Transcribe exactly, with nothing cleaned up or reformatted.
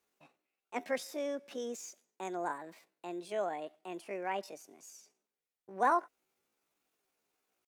and pursue peace and love and joy and true righteousness. Welcome